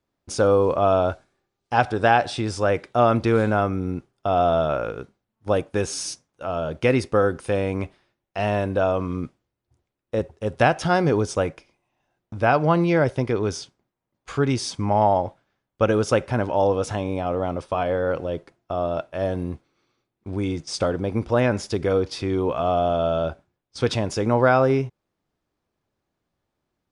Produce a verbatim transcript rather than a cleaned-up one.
So uh, after that, she's like, "Oh, I'm doing um uh like this uh, Gettysburg thing," and um, at at that time it was like that one year I think it was pretty small, but it was like kind of all of us hanging out around a fire, like uh, and we started making plans to go to uh, Switch Hand Signal Rally.